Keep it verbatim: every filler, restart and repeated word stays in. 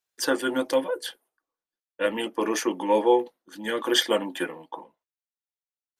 Chce wymiotować? Emil poruszył głową w nieokreślonym kierunku.